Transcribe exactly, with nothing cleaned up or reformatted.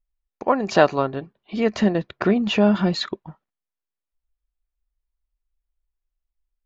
Born in South London, he attended Greenshaw High School.